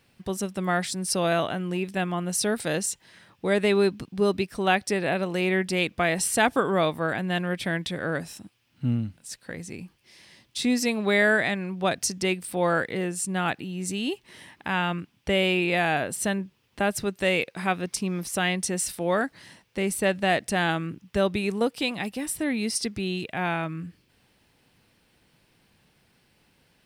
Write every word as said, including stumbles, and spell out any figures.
samples of the Martian soil and leave them on the surface, where they w- will be collected at a later date by a separate rover and then returned to Earth. Hmm. That's crazy. Choosing where and what to dig for is not easy. Um, they uh, send. That's what they have a team of scientists for. They said that um, they'll be looking. I guess there used to be. Um,